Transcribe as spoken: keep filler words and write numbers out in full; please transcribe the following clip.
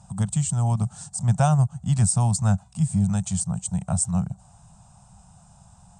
в горчичную воду, сметану или соус на кефирно-чесночной основе.